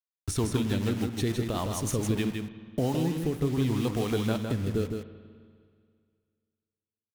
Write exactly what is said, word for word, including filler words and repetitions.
റിസോർട്ടിൽ ഞങ്ങൾ ബുക്ക് ചെയ്ത താമസ സൗകര്യം ഓൺലൈൻ ഫോട്ടോകളിൽ ഉള്ള പോലല്ല എന്നത്